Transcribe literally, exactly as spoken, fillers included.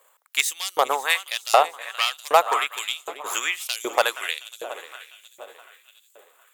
কিছুমান মানুহে এটা প্ৰাৰ্থনা কৰি কৰি জুইৰ চাৰিওফালে ঘূৰে।